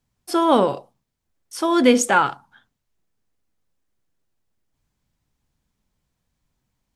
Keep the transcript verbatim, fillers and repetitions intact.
そう、そうでした。